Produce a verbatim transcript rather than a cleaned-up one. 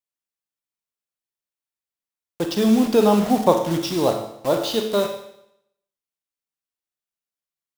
Почему ты нам Гуфа включила? Вообще-то